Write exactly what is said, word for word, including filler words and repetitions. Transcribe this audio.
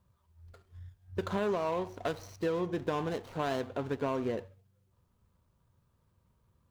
The Carlals are still the dominant tribe of the Galyat.